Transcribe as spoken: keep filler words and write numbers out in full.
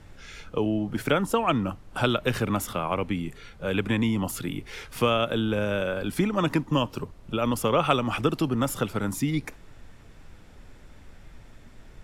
وبفرنسا وعنا هلأ آخر نسخة عربية لبنانية مصرية. فالفيلم أنا كنت ناطره، لأنه صراحة لما حضرته بالنسخة الفرنسية